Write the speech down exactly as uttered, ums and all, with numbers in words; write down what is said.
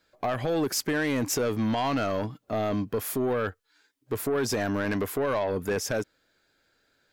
our whole experience of mono um, before before Xamarin and before all of this has